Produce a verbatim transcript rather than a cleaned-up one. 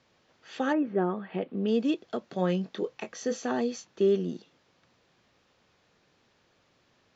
Faisal had made it a point to exercise daily